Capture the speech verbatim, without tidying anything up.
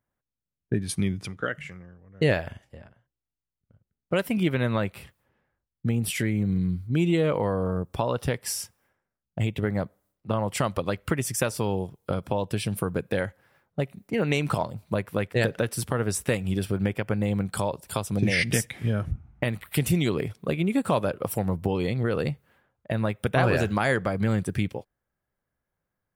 They just needed some correction or whatever. Yeah, yeah. But I think even in like mainstream media or politics, I hate to bring up Donald Trump, but like pretty successful uh, politician for a bit there. Like, you know, name calling, like, like yeah. that, that's just part of his thing. He just would make up a name and call, call someone names. Shtick, yeah. And continually, like, and you could call that a form of bullying, really. And like, but that oh, was yeah. admired by millions of people.